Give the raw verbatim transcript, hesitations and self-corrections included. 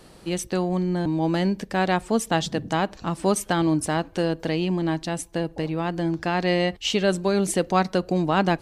Este un moment care a fost așteptat, a fost anunțat. Trăim în această perioadă în care și războiul se poartă cumva, dacă